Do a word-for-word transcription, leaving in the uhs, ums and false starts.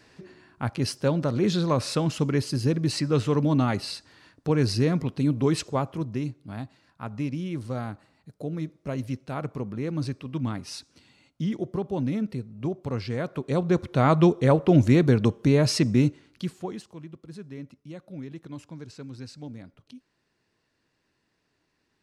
a questão da legislação sobre esses herbicidas hormonais. Por exemplo, tem o dois quatro D, não é? A deriva, como para evitar problemas e tudo mais. E o proponente do projeto é o deputado Elton Weber, do P S B, que foi escolhido presidente, e é com ele que nós conversamos nesse momento.